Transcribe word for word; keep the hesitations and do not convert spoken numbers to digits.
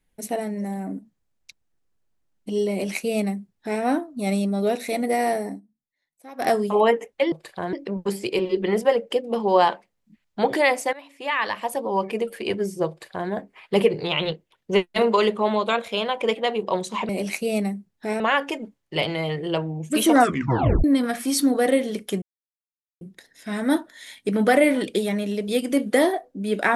مثلا ال- الخيانة، فاهمة يعني موضوع الخيانة ده صعب قوي. هو الكذب فاهم؟ بصي ال- بالنسبة للكذب هو ممكن اسامح فيه على حسب هو كذب في ايه بالظبط، فاهمة؟ لكن يعني زي ما بقولك هو موضوع الخيانة كده كده بيبقى مصاحب الخيانة، فاهمة. معاه كذب، لان لو في بصي، شخص ما بيخون. ان مفيش مبرر للكذب، فاهمة. المبرر يعني اللي بيكذب ده بيبقى